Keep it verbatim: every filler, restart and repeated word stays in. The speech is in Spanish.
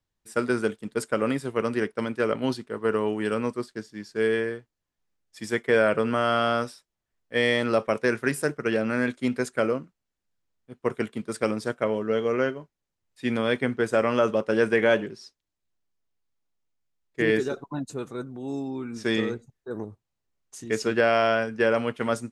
Sal desde el quinto escalón y se fueron directamente a la música, pero hubieron otros que sí se, sí se quedaron más en la parte del freestyle, pero ya no en el quinto escalón, eh, porque el quinto escalón se acabó luego, luego, sino de que empezaron las batallas de gallos, Sí, que que es, ya comenzó el Red Bull, todo sí, ese tema. Sí, que eso sí. ya, ya era mucho más